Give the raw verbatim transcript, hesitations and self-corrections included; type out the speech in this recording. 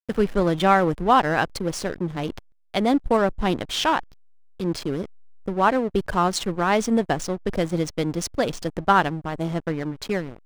If we fill a jar with water up to a certain height, and then pour a pint of shot into it, the water will be caused to rise in the vessel because it has been displaced at the bottom by the heavier material.